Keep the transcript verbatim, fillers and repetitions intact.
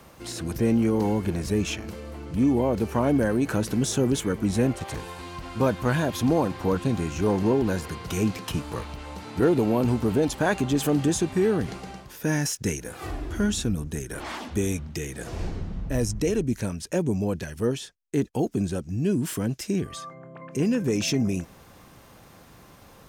within your organization. You are the primary customer service representative. But perhaps more important is your role as the gatekeeper. You're the one who prevents packages from disappearing. Fast data, personal data, big data. As data becomes ever more diverse, it opens up new frontiers. Innovation means